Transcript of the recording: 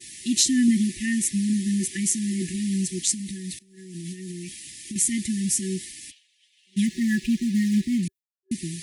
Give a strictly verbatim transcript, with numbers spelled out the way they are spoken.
Each time that he passed one of those isolated dwellings which sometimes border on the highway, he said to himself, "Yet there are people there within, people